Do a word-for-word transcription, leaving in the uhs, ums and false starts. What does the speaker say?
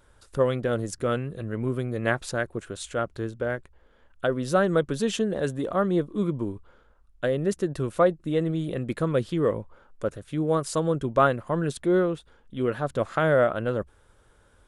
Throwing down his gun and removing the knapsack which was strapped to his back, I resigned my position as the army of Ugebu. I enlisted to fight the enemy and become a hero, but if you want someone to bind harmless girls, you will have to hire another.